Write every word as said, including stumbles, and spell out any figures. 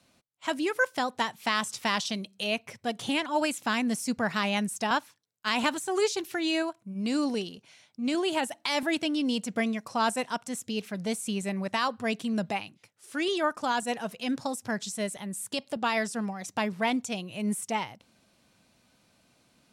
Have you ever felt that fast fashion ick, but can't always find the super high-end stuff? I have a solution for you, Nuuly. Nuuly has everything you need to bring your closet up to speed for this season without breaking the bank. Free your closet of impulse purchases and skip the buyer's remorse by renting instead.